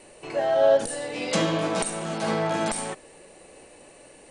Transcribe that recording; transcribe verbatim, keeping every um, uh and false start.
Because of you.